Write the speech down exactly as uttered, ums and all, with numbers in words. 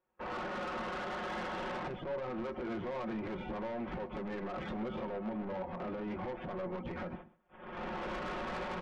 حصار حضرت رضا علیه السلام فاطمه معصومه سلام الله علیها طلب و جهت.